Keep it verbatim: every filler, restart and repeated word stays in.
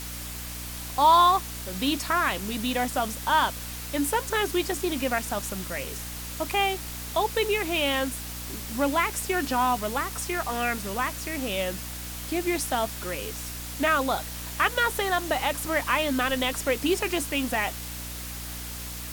All the time we beat ourselves up, and sometimes we just need to give ourselves some grace. Okay? Open your hands, relax your jaw, relax your arms, relax your hands, give yourself grace. Now look, I'm not saying I'm the expert. I am not an expert. These are just things that